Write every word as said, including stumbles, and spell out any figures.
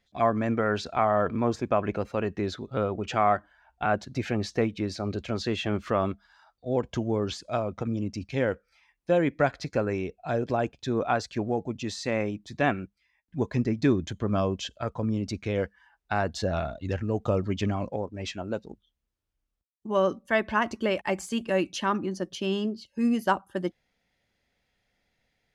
Our members are mostly public authorities, uh, which are at different stages on the transition from or towards uh, community care. Very practically, I would like to ask you, what would you say to them? What can they do to promote uh, community care at uh, either local, regional, or national levels? Well, very practically, I'd seek out champions of change. Who is up for the